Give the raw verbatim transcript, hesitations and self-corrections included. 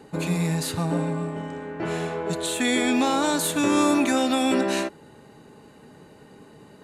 여기에서 잊지 마 숨겨놓은